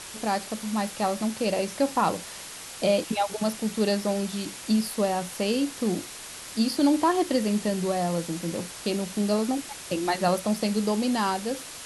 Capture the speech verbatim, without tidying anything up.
prática, por mais que elas não queiram. É isso que eu falo. É, em algumas culturas onde isso é aceito, isso não tá representando elas, entendeu? Porque no fundo elas não querem, mas elas estão sendo dominadas